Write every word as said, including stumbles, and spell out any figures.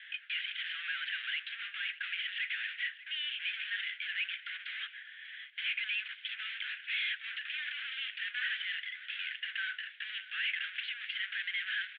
Ja sitten some on semmoinen kiva paikka, missä sä käyt. Niin, niin siinä jotenkin tuntuu ehkä niinku kivalta. Mut vielä tuohon liittyen vähäsen, niin tota, tuli aikana kysymykseen, tai menee vähän